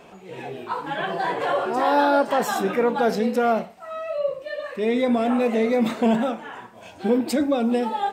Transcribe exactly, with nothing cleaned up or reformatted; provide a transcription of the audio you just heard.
아따 시끄럽다 진짜. 되게 많네 되게 많아. 엄청 많네.